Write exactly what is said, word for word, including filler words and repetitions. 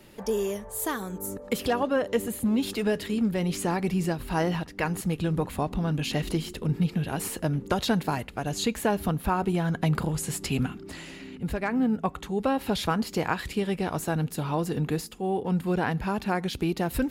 D Sounds. Ich glaube, es ist nicht übertrieben, wenn ich sage, dieser Fall hat ganz Mecklenburg-Vorpommern beschäftigt und nicht nur das. Ähm, deutschlandweit war das Schicksal von Fabian ein großes Thema. Im vergangenen Oktober verschwand der Achtjährige aus seinem Zuhause in Güstrow und wurde ein paar Tage später, fünf